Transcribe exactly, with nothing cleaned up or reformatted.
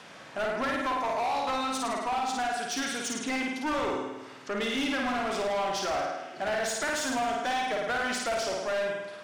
And I'm grateful for all those from across Massachusetts who came through for me even when it was a long shot. And I especially want to thank a very special friend